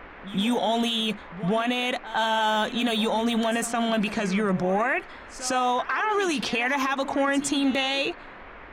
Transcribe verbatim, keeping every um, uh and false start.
you only wanted, uh, you know, you only wanted someone because you were bored. So I don't really care to have a quarantine day.